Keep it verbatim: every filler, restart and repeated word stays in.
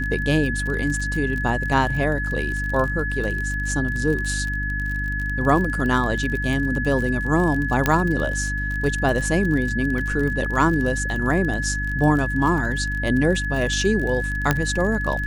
The games were instituted by the god Heracles, or Hercules, son of Zeus. The Roman chronology began with the building of Rome by Romulus, which by the same reasoning would prove that Romulus and Remus, born of Mars and nursed by a she-wolf, are historical.